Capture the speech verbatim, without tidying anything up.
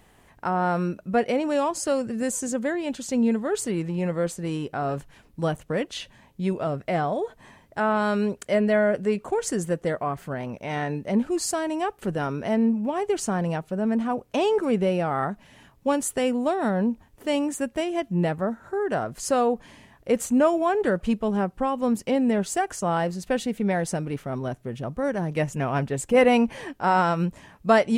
Um, but anyway, also, this is a very interesting university, the University of Lethbridge, U of L, um, and they're, the courses that they're offering and, and who's signing up for them and why they're signing up for them and how angry they are once they learn things that they had never heard of. So it's no wonder people have problems in their sex lives, especially if you marry somebody from Lethbridge, Alberta. I guess, no, I'm just kidding. Um, but you